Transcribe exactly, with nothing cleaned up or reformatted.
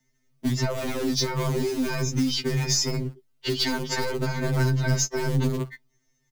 میتواند جوانی نزدیک برسیم که کمتر بهره مند هستند و